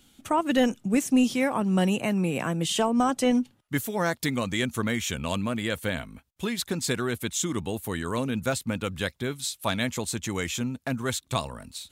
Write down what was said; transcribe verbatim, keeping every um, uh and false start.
Provident with me here on Money and Me. I'm Michelle Martin. Before acting on the information on Money F M, please consider if it's suitable for your own investment objectives, financial situation, and risk tolerance.